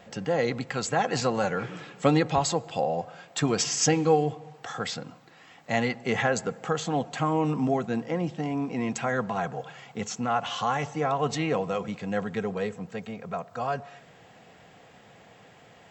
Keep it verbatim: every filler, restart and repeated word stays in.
today because that is a letter from the Apostle Paul to a single person. And it, it has the personal tone more than anything in the entire Bible. It's not high theology, although he can never get away from thinking about God.